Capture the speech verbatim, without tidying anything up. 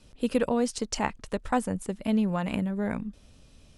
He could always detect the presence of anyone in a room.